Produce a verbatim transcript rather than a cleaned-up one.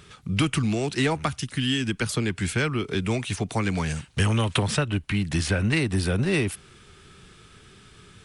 de tout le monde, et en particulier des personnes les plus faibles, et donc il faut prendre les moyens. Mais on entend ça depuis des années et des années.